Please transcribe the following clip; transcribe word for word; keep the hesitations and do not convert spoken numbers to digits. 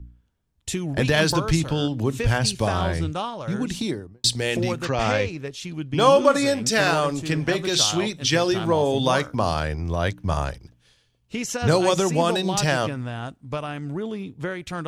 to and as the people would pass by, you would hear Miss Mandy cry, that she would be "Nobody in town can bake a sweet jelly roll like mine, like mine." He says, "No other one in town." In that, but I'm really very turned